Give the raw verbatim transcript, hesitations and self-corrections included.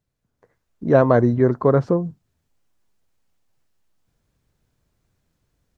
y amarillo el corazón.